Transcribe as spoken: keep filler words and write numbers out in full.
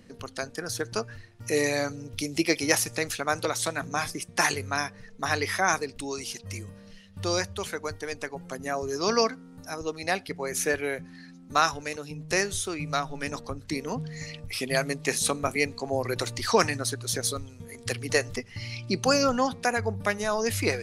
importante, ¿no es cierto?, eh, que indica que ya se está inflamando las zonas más distales, más, más alejadas del tubo digestivo. Todo esto frecuentemente acompañado de dolor abdominal, que puede ser más o menos intenso y más o menos continuo. Generalmente son más bien como retortijones, ¿no es cierto?, o sea, son intermitentes, y puede o no estar acompañado de fiebre.